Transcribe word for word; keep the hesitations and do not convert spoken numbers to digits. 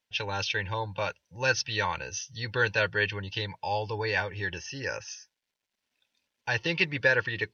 last train home, but let's be honest, you burnt that bridge when you came all the way out here to see us. I think it'd be better for you to